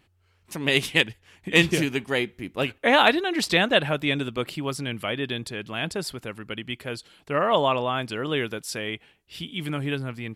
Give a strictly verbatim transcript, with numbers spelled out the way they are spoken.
to make it into yeah. the great people. Like, yeah, I didn't understand that, how at the end of the book he wasn't invited into Atlantis with everybody, because there are a lot of lines earlier that say he, even though he doesn't have the